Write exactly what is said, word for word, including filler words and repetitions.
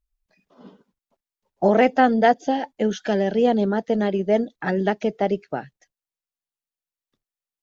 Horretan datza Euskal Herrian ematen ari den aldaketarik bat.